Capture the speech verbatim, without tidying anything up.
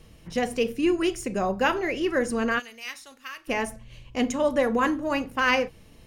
Just a few weeks ago, Governor Evers went on a national podcast and told their one point five